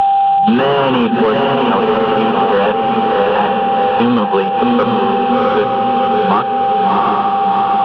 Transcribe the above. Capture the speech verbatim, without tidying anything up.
many portions of breath, presumably